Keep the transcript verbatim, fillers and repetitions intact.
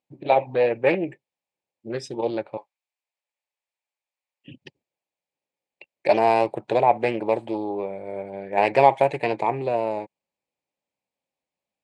بتلعب بينج؟ لسه باقول لك أهو. أنا كنت بالعب بينج برضه يعني الجامعة بتاعتي كانت عاملة